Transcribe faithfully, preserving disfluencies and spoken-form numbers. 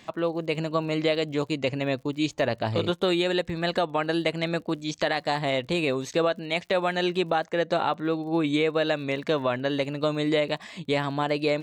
आप लोगों को देखने को मिल जाएगा, जो कि देखने में कुछ इस तरह का है। तो दोस्तों ये वाले फीमेल का बंडल देखने में कुछ इस तरह का है, ठीक है। उसके बाद नेक्स्ट बंडल की बात करें तो आप लोगों को ये वाला मेल का बंडल देखने को मिल जाएगा। ये हमारे गेम